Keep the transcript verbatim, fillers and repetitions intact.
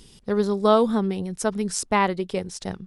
There was a low humming and something spatted against him.